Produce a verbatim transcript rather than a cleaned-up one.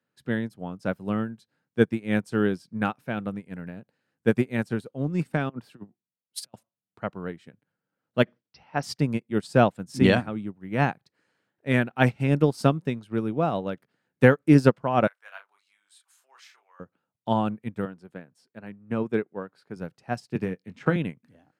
experience once. I've learned that the answer is not found on the internet, that the answer is only found through self-preparation, like testing it yourself and seeing yeah. how you react. And I handle some things really well. Like there is a product that I will use for sure on endurance events. And I know that it works because I've tested it in training. Yeah.